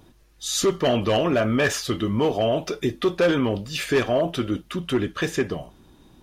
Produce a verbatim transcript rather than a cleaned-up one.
Cependant, la messe de Morante est totalement différente de toutes les précédentes.